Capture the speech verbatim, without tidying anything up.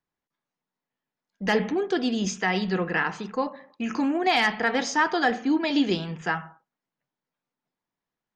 Dal punto di vista idrografico, il comune è attraversato dal fiume Livenza.